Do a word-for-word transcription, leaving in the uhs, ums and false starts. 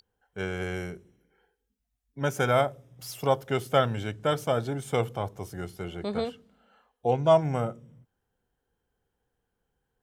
Ee, mesela surat göstermeyecekler, sadece bir sörf tahtası gösterecekler. Hı hı. Ondan mı